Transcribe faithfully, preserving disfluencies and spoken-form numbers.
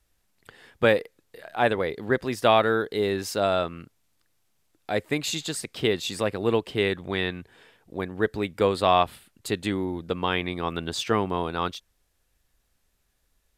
But either way, Ripley's daughter is, um, I think she's just a kid. She's like a little kid when when Ripley goes off to do the mining on the Nostromo, and on